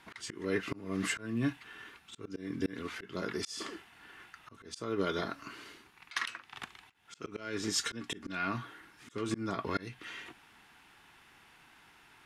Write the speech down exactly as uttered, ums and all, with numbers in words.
push it away from what I'm showing you, so then, then it'll fit like this. Okay, sorry about that. So guys, it's connected now. It goes in that way.